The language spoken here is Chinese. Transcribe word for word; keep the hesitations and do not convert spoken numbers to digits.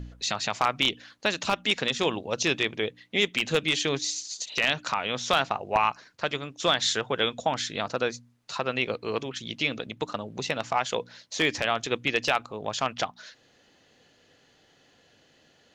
想想发币，但是它币肯定是有逻辑的，对不对？因为比特币是用显卡用算法挖，它就跟钻石或者跟矿石一样，它的它的那个额度是一定的，你不可能无限的发售，所以才让这个币的价格往上涨。